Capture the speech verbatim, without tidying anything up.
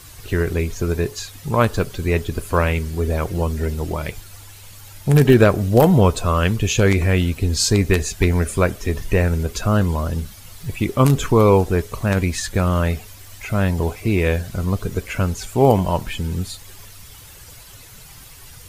accurately so that it's right up to the edge of the frame without wandering away. I'm going to do that one more time to show you how you can see this being reflected down in the timeline. If you untwirl the cloudy sky triangle here and look at the transform options,